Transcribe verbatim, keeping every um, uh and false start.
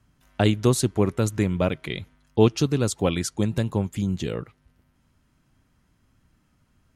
Hay doce puertas de embarque, ocho de las cuales cuentan con Finger.